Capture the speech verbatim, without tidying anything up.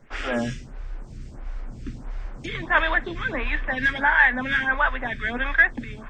Yeah. You didn't tell me what you wanted. You said number nine. Number nine what? We got grilled and crispy.